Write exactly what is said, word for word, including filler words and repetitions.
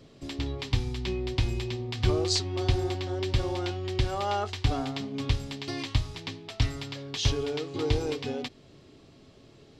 'Cause man, I know, I know I found. Should have read that.